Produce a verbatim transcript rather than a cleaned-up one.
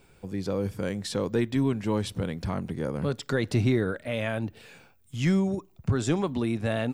all these other things. So they do enjoy spending time together. Well, it's great to hear. And you presumably then